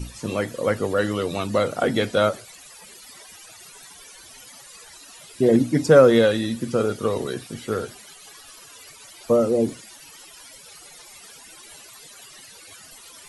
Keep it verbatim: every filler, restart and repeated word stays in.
seem like like a regular one, but I get that. Yeah, you could tell. Yeah, you could tell the throwaways for sure. But like,